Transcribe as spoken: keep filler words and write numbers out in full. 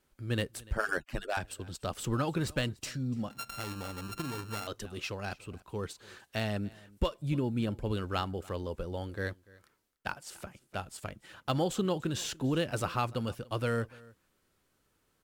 minutes per kind of episode and stuff, so we're not going to spend too much time on them. It's going to be a relatively short episode, of course, um, but you know me, I'm probably going to ramble for a little bit longer. That's fine, that's fine. I'm also not going to score it as I have done with the other